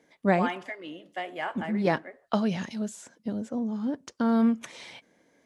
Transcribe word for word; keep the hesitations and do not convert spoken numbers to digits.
Right? Wine for me, but yep, I Mhm, yeah. remember. Oh, yeah, it was it was a lot. Um,